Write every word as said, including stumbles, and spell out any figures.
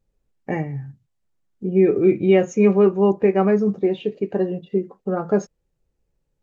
É. E, e assim eu vou, vou pegar mais um trecho aqui para a gente continuar com essa